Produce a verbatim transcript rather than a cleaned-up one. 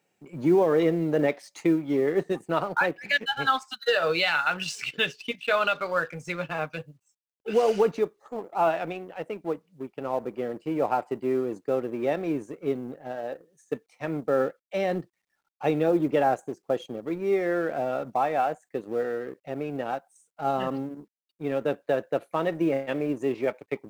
you are in the next two years. It's not like I got nothing else to do. Yeah, I'm just gonna keep showing up at work and see what happens. Well, what you, uh, I mean, I think what we can all but guarantee you'll have to do is go to the Emmys in uh, September. And I know you get asked this question every year uh, by us because we're Emmy nuts. Um, you know, the, the the fun of the Emmys is you have to pick